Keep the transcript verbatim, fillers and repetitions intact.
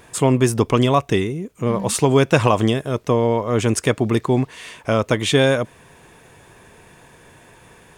Slon bys doplnila ty, hmm. oslovujete hlavně to ženské publikum, takže